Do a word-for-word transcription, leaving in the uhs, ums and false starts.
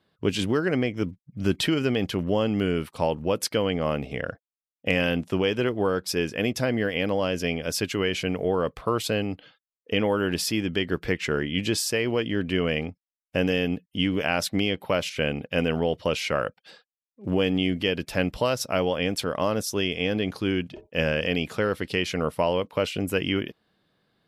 which is we're going to make the the two of them into one move called What's Going On Here. And the way that it works is anytime you're analyzing a situation or a person in order to see the bigger picture, you just say what you're doing, and then you ask me a question, and then roll plus sharp. When you get a ten plus, I will answer honestly and include uh, any clarification or follow-up questions that you